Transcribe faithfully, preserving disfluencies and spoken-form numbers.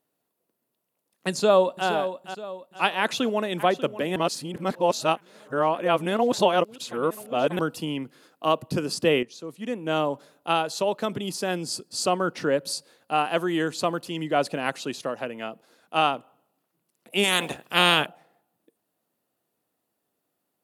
And so, uh, so, uh, so uh, I actually want to invite the band team up to the stage. So if you didn't know, uh, Salt Company sends summer trips uh, every year. Summer team, you guys can actually start heading up. Uh, and uh,